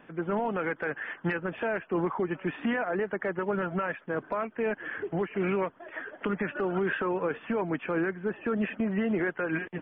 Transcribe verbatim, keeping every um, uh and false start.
Безумоўна, гэта не азначае, што выходзяць усе, але такая давольна значная партыя. Вось ужо толькі што выйшаў сёмы чалавек за сённяшні дзень, гэта